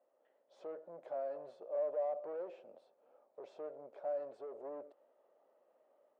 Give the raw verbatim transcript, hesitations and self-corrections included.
certain kinds of operations or certain kinds of routines.